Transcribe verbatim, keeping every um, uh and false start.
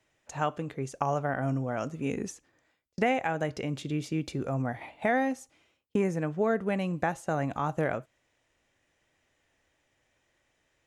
to help increase all of our own worldviews. Today, I would like to introduce you to Omer Harris. He is an award-winning, best-selling author of